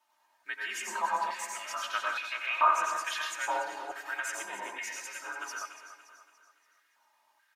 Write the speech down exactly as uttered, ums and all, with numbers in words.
Mit diesem Kontext erstattet die Basis zwischen Vorwurf eines Innenministers des Bundeskanzlers.